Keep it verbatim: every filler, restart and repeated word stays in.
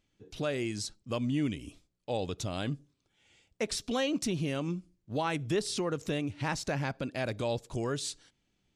plays the Muni all the time. Explain to him why this sort of thing has to happen at a golf course.